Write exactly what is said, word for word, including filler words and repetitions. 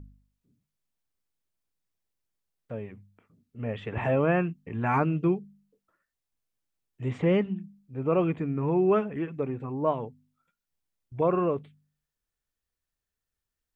طيب ماشي، الحيوان اللي عنده لسان لدرجة ان هو يقدر يطلعه بره